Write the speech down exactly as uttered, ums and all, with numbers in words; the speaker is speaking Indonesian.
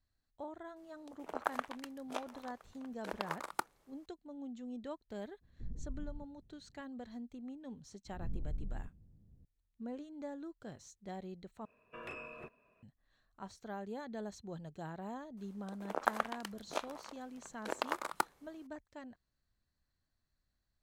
Orang yang merupakan peminum moderat hingga berat untuk mengunjungi dokter sebelum memutuskan berhenti minum secara tiba-tiba. Melinda Lucas dari The Foundation. Australia adalah sebuah negara di mana cara bersosialisasi melibatkan